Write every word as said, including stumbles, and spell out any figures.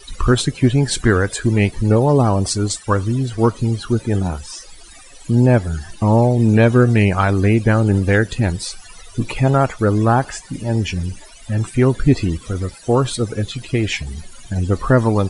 persecuting spirits who make no allowances for these workings within us. Never, oh, never may I lay down in their tents, who cannot relax the engine and feel pity for the force of education and the prevalent